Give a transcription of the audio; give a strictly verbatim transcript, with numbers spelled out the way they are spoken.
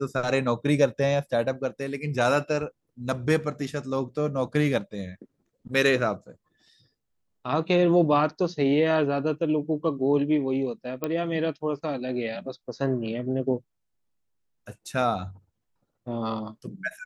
तो सारे नौकरी करते हैं या स्टार्टअप करते हैं, लेकिन ज्यादातर नब्बे प्रतिशत लोग तो नौकरी करते हैं मेरे हिसाब से। हाँ खैर वो बात तो सही है यार, ज्यादातर लोगों का गोल भी वही होता है, पर यार मेरा थोड़ा सा अलग है यार, बस पसंद नहीं है अपने को। अच्छा। हाँ। तो